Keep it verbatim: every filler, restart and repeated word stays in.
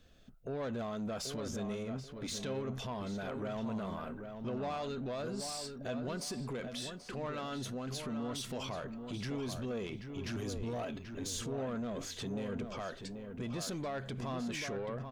Auradon thus was the name bestowed upon that realm anon. Though wild it was, at once it gripped Toranon's once remorseful heart. He drew his blade, he drew his blood, and swore an oath to ne'er depart. They disembarked upon the shore,